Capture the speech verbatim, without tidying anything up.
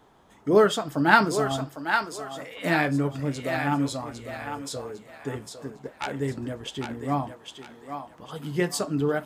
You order something from Amazon, order something from Amazon, and I have no complaints about yeah, Amazon. Yeah, Amazon, so yeah, they've, so they've, they've never steered me wrong. But like, you get something direct